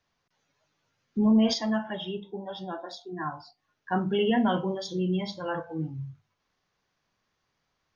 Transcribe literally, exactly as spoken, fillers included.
Només s'han afegit unes notes finals, que amplien algunes línies de l'argument.